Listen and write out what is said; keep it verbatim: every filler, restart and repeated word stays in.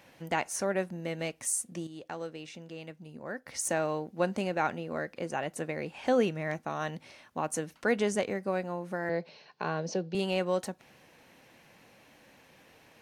that sort of mimics the elevation gain of New York. So one thing about New York is that it's a very hilly marathon, lots of bridges that you're going over. Um, so being able to